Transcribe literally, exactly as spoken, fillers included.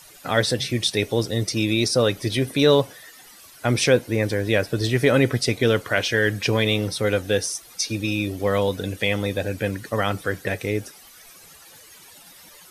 are such huge staples in T V. So like, did you feel, I'm sure the answer is yes, but did you feel any particular pressure joining sort of this T V world and family that had been around for decades?